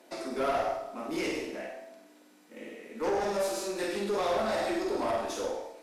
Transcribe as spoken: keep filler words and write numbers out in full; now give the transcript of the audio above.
が、まあ、見えていない、えー、老眼が進んでピントが合わないということもあるでしょう。